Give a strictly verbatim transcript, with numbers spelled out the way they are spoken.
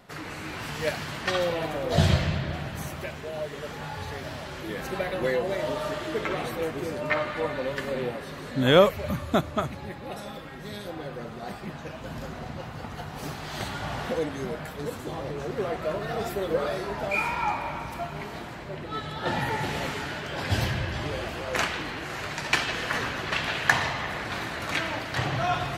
Yeah. Oh. Step wall, you're looking at straight out. Yeah. Let's go back on the hallway. Quick rush there, too. It's more important than everybody else. Yep. I wouldn't do it. You're right, though. That's further away.